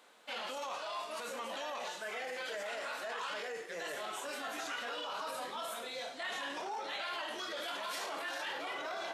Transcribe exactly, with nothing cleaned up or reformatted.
ممدوح استاذ ممدوح مش مجال اتهام، لا مش مجال اتهام يا استاذ، مفيش الكلام ده حصل اصلا. لا عشان نقول